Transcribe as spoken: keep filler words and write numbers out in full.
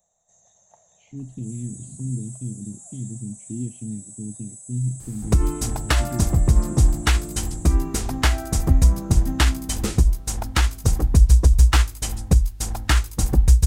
施特雷尔桑德赫尔的大部分职业生涯都在公海舰队的战斗部队。